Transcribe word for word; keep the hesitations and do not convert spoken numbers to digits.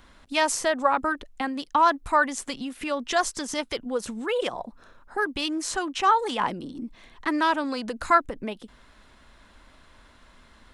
"Yes," said Robert, "and the odd part is that you feel just as if it was real. Her being so jolly, I mean, and not only the carpet making."